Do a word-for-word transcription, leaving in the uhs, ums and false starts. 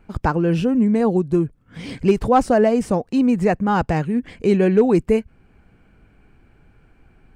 par le jeu numéro deux. Les trois soleils sont immédiatement apparus et le lot était